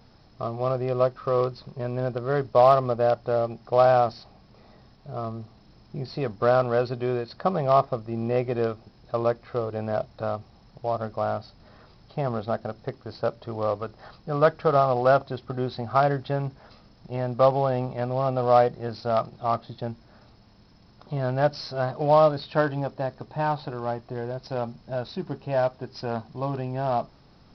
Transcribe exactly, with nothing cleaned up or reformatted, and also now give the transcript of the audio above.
on one of the electrodes, and then at the very bottom of that um, glass um, you can see a brown residue that's coming off of the negative electrode in that uh, water glass. The camera's not going to pick this up too well, but the electrode on the left is producing hydrogen and bubbling, and the one on the right is uh, oxygen. And that's, uh, while it's charging up that capacitor right there, that's a, a supercap that's uh, loading up.